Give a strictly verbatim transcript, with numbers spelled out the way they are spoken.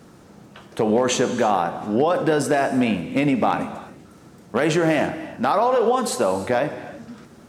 To worship God. What does that mean? Anybody? Raise your hand. Not all at once though, okay?